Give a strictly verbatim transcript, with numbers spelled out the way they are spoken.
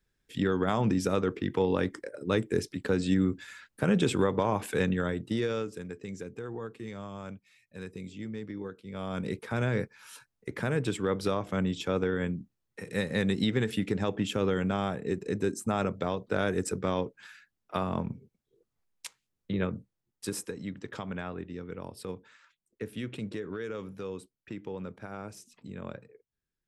you're around these other people like like this, because you kind of just rub off, and your ideas and the things that they're working on and the things you may be working on, it kind of it kind of just rubs off on each other. And and even if you can help each other or not, it, it it's not about that. It's about um you know, just that you the commonality of it all. So if you can get rid of those people in the past, you know,